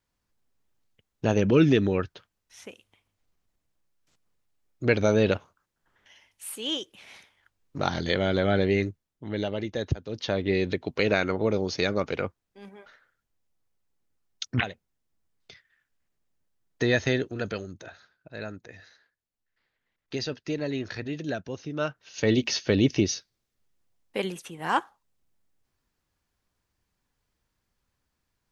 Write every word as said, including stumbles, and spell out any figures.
La de Voldemort. Sí. Verdadero. Sí. Vale, vale, vale, bien. Hombre, la varita esta tocha que recupera, no me acuerdo cómo se llama, pero. Ujú. Vale. Te voy a hacer una pregunta. Adelante. ¿Qué se obtiene al ingerir la pócima Felix Felicis? Felicidad.